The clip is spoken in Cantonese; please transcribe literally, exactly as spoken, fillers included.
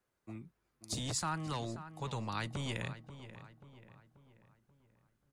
紫山路嗰度買啲嘢